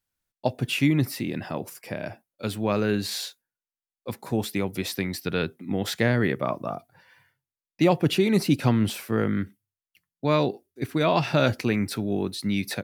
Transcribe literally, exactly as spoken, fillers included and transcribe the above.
opportunity in healthcare, as well as, of course, the obvious things that are more scary about that. The opportunity comes from, well, if we are hurtling towards new technology,